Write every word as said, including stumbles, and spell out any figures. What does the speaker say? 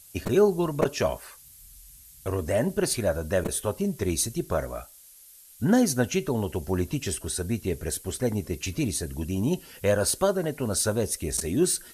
Михаил Горбачов, роден през хиляда деветстотин тридесет и първа. Най-значителното политическо събитие през последните четиридесет години е разпадането на Съветския съюз